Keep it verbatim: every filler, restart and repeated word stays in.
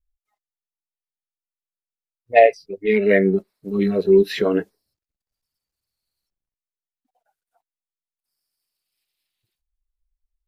Eh sì, mi arrendo, voglio una soluzione.